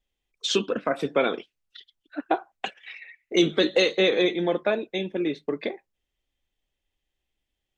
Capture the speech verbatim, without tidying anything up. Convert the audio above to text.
Súper fácil para mí. Infe- eh, eh, eh, inmortal e infeliz, ¿por qué?